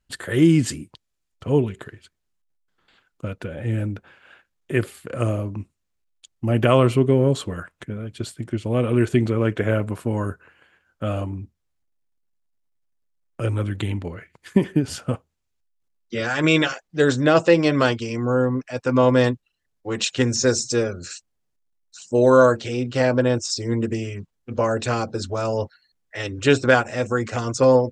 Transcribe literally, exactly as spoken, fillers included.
It's crazy, totally crazy. But, uh, and if, um, my dollars will go elsewhere, because I just think there's a lot of other things I like to have before, um, another Game Boy. So, yeah, I mean, there's nothing in my game room at the moment, which consists of four arcade cabinets, soon to be the bar top as well, and just about every console